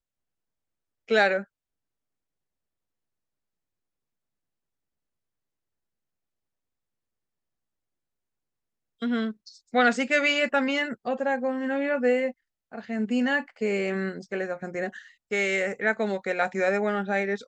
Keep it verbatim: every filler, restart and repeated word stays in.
Claro. Ujú. Bueno, sí que vi también otra con mi novio de Argentina, que, mm, es que él es de Argentina, que era como que la ciudad de Buenos Aires